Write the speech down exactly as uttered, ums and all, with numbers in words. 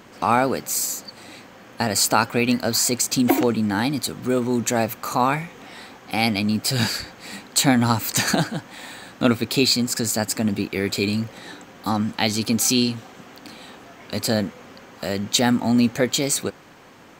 R with at a stock rating of sixteen forty-nine. It's a rear-wheel drive car, and I need to turn off the notifications because that's going to be irritating. Um, as you can see, it's a, a gem only purchase with